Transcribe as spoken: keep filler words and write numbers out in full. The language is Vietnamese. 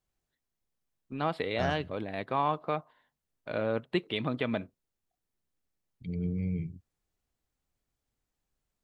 Nó À, sẽ gọi là có có ờ, tiết kiệm hơn cho mình. ừm,